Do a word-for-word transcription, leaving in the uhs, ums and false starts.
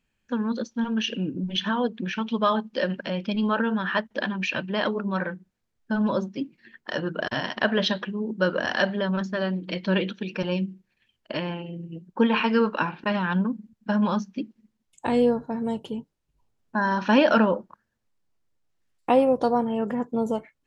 مرات اصلا أنا مش مش هقعد مش هطلب اقعد آه، تاني مرة مع حد انا مش قابلاه اول مرة. فاهمة قصدي؟ آه، ببقى قابلة شكله، ببقى قابلة مثلا طريقته في الكلام، آه، كل حاجة ببقى عارفاها عنه. فاهمة قصدي؟ ايوه فهماكي. ف- فهي آراء. ايوه طبعا هي وجهة نظر.